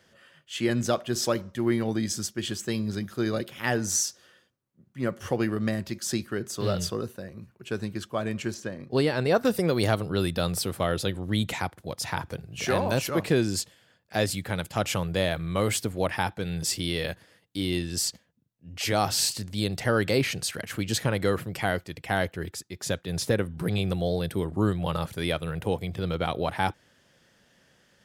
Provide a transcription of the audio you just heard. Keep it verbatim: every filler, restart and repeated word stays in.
she ends up just like doing all these suspicious things and clearly like has, you know, probably romantic secrets or mm. that sort of thing, which I think is quite interesting. Well, yeah. And the other thing that we haven't really done so far is like recapped what's happened. Sure, and that's sure. because, as you kind of touch on there, most of what happens here is just the interrogation stretch. We just kind of go from character to character, ex- except instead of bringing them all into a room one after the other and talking to them about what happened,